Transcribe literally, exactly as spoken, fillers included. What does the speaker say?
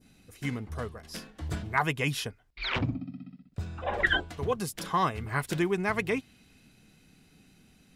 of human progress. Navigation. But what does time have to do with navigation?